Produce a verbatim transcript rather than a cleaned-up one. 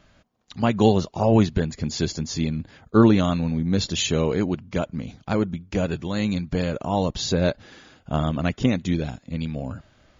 my goal has always been consistency, and early on when we missed a show, it would gut me. I would be gutted, laying in bed, all upset, um, and I can't do that anymore.